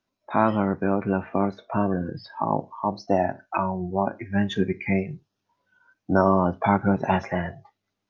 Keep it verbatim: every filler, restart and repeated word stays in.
Parker built the first permanent homestead on what eventually became known as Parker's Island.